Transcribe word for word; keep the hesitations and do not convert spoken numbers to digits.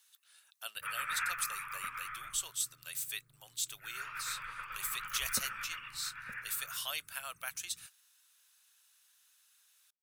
And in owners' clubs, they, they, they do all sorts of them. They fit monster wheels, they fit jet engines, they fit high-powered batteries.